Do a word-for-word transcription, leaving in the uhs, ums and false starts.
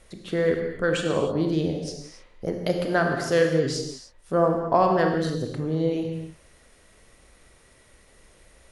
secure personal obedience, and economic service from all members of the community.